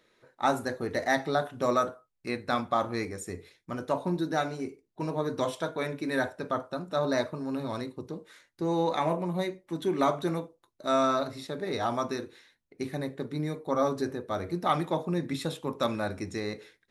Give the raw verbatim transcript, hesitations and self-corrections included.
আজ দেখো এটা এক লাখ ডলার এর দাম পার হয়ে গেছে। মানে তখন যদি আমি কোনোভাবে দশটা কয়েন কিনে রাখতে পারতাম তাহলে এখন মনে হয় অনেক হতো। তো আমার মনে হয় প্রচুর লাভজনক আহ, হিসাবে আমাদের এখানে একটা বিনিয়োগ করাও যেতে পারে, কিন্তু আমি কখনোই বিশ্বাস করতাম না আর কি যে